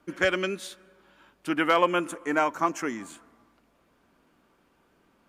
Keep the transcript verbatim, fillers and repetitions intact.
impediments to development in our countries.